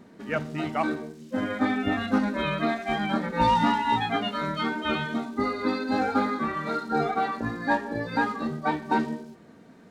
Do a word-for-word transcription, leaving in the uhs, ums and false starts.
Ja stiga.